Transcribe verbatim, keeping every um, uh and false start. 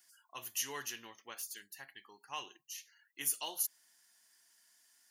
of Georgia Northwestern Technical College, is also